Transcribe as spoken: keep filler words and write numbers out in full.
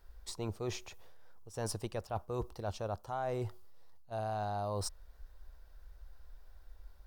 först. Och sen så fick jag trappa upp till att köra thai. Uh, och